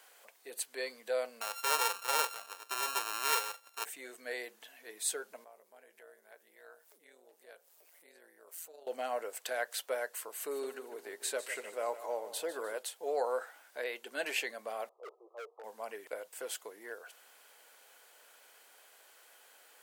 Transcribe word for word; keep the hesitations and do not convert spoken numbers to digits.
it's being done fairly intelligently. At the end of the year, if you've made a certain amount of money during that year, you will get either your full amount of tax back for food, with the exception of alcohol and cigarettes, or a diminishing amount more money that fiscal year.